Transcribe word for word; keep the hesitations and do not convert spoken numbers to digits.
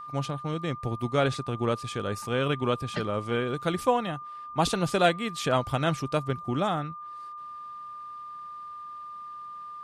כמו שאנחנו יודעים, פורטוגל יש את רגולציה שלה, ישראל רגולציה שלה, וקליפורניה. מה שאני מנסה להגיד, שהמכנה המשותף בין כולן,